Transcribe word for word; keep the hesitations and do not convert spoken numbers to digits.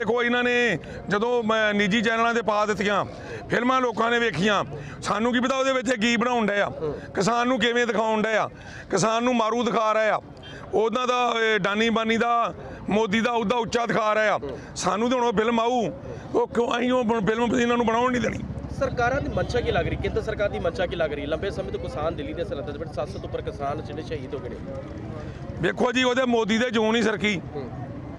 देखो इन्होंने जो निजी चैनलों से पा दित्तियां फिल्मां लोगों ने वेखियां सानू की पता उहदे की बनाउण डे आ किसान नूं किवें दिखाउण डे आ किसान नूं मारू दिखा रहे आ उहदा दा डानी बानी दा मोदी दा उहदा उच्चा दिखा रहे आ सानू तो हुण फिल्म आऊ असीं फिल्म इन्हां नूं बनाउण नहीं देनी। सरकारां दी मंशा की लग रही केंद्र सरकार की मंशा की लग रही लंबे समय तो किसान दिल्ली के सरहद पर सत्त सौ तो उपर किसान जिहड़े शहीद हो गए। देखो जी उहदे मोदी दे जून ही सरकी